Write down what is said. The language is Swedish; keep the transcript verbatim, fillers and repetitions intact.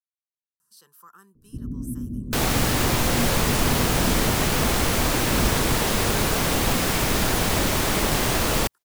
For unbeatable savings.